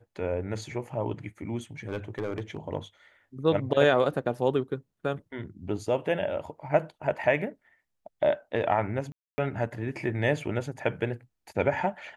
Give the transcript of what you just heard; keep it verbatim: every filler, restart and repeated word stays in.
الناس تشوفها وتجيب فلوس ومشاهدات وكده وريتش وخلاص. بالظبط، فانا تضيع شايف- وقتك على الفاضي وكده، فاهم. مم، بالظبط يعني. هات هات حاجه آه، آه، عن الناس، هتريليت للناس والناس هتحب انك تتابعها.